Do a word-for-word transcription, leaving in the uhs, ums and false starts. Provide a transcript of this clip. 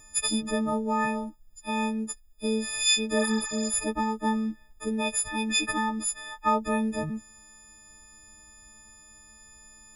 Keep them a while, and if she doesn't ask about them, the next time she comes, I'll bring them.